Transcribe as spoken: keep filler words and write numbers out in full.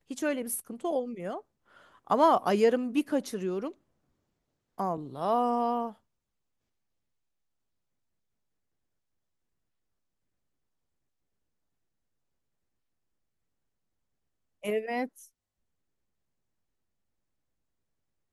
Hiç öyle bir sıkıntı olmuyor. Ama ayarımı bir kaçırıyorum. Allah. Evet.